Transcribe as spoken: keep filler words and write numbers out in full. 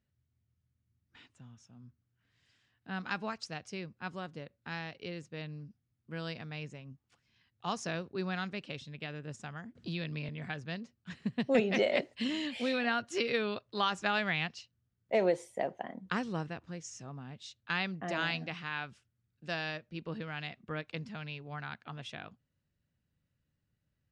That's awesome. Um, I've watched that too. I've loved it. Uh, it has been really amazing. Also, we went on vacation together this summer, you and me and your husband. We did. We went out to Lost Valley Ranch. It was so fun. I love that place so much. I'm dying to have the people who run it, Brooke and Tony Warnock, on the show.